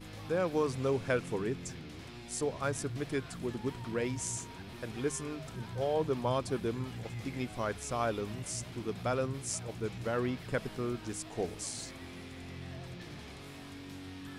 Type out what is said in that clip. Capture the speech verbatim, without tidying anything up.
There was no help for it, so I submitted with good grace and listened in all the martyrdom of dignified silence to the balance of that very capital discourse.